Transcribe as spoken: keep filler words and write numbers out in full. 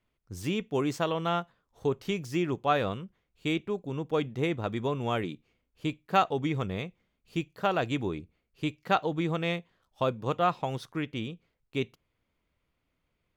যি পৰিচালনা সঠিক যি ৰূপায়ণ সেইটো কোনোপধ্যেই ভাবিব নোৱাৰি শিক্ষা অবিহনে শিক্ষা লাগিবই শিক্ষা অবিহনে সভ্যতা সংস্কৃতি কেত